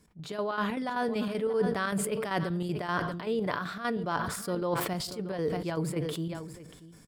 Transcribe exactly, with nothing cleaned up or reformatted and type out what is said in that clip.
Jawaharlal Nehru dance ꯑꯦꯀꯥꯗꯃꯤꯗ ꯑꯩꯅ ꯑꯍꯥꯟꯕ solo festival ꯌꯥꯎꯖꯈꯤ꯫